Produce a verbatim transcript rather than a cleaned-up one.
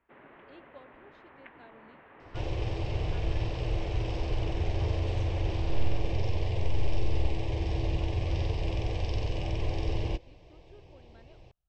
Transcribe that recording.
এই কঠোর শীতের কারণে আমাদের দেশে আগামী দিনে প্রচুর পরিমাণে